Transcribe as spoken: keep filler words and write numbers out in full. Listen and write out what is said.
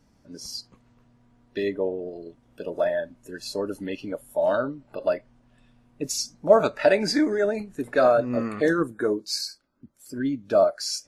and this big old bit of land. They're sort of making a farm, but like it's more of a petting zoo, really. They've got mm. a pair of goats, three ducks,